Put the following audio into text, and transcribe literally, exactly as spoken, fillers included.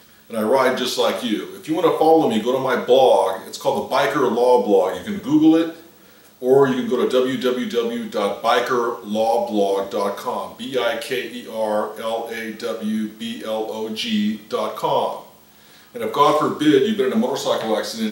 and I ride just like you. If you want to follow me, go to my blog. It's called the Biker Law Blog. You can Google it, or you can go to w w w dot biker law blog dot com, B I K E R L A W B L O G dot com. And if God forbid you've been in a motorcycle accident